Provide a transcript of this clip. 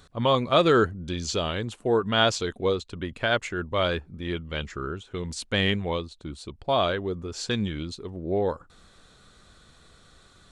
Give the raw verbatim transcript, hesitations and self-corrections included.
Among other designs, Fort Massac was to be captured by the adventurers, whom Spain was to supply with the sinews of war.